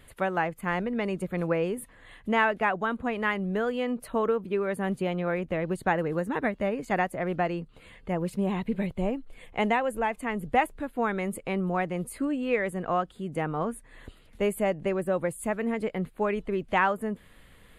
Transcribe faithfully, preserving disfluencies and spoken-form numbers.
for Lifetime in many different ways. Now, it got one point nine million total viewers on January third, which, by the way, was my birthday. Shout out to everybody that wished me a happy birthday. And that was Lifetime's best performance in more than two years in all key demos. They said there was over seven hundred forty-three thousand